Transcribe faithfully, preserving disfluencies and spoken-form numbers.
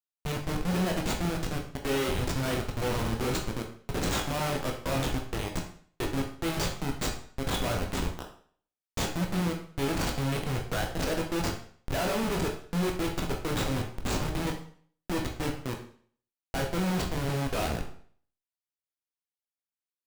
We had experiences today and tonight more on the list of it. It's a smile across the face. It would face speaks with smiling. Speaking with kids and making a practice out of this, not only does it feel good to the person receiving it, it's good for I think it's the new guy.